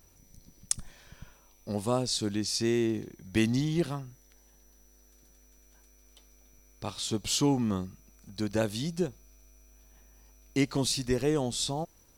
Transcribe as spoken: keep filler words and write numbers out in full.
On va se laisser bénir par ce psaume de David et considérer ensemble